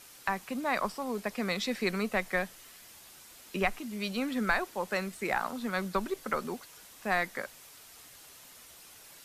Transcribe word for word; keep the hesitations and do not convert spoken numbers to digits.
A keď ma aj oslovujú také menšie firmy, tak ja keď vidím, že majú potenciál, že majú dobrý produkt, tak